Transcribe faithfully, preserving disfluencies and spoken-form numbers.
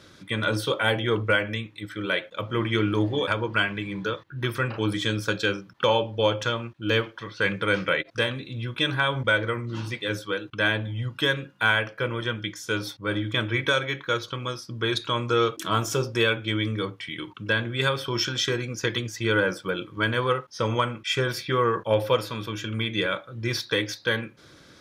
You can also add your branding if you like. Upload your logo, have a branding in the different positions such as top, bottom, left, center and right. Then you can have background music as well. Then you can add conversion pixels where you can retarget customers based on the answers they are giving out to you. Then we have social sharing settings here as well. Whenever someone shares your offers on social media, this text and